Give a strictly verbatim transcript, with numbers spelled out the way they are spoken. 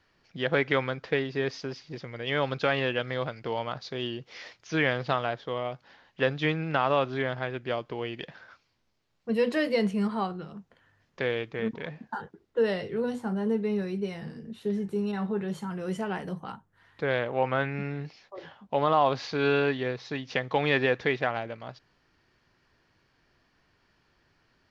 也会给我们推一些实习什么的，因为我们专业的人没有很多嘛，所以资源上来说，人均拿到的资源还是比较多一点。我觉得这一点挺好的。对对对对，如果想在那边有一点实习经验，或者想留下来的话，对，我们我们老师也是以前工业界退下来的嘛，